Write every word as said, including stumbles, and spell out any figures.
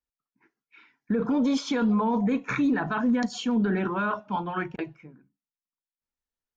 Le conditionnement décrit la variation de l'erreur pendant le calcul.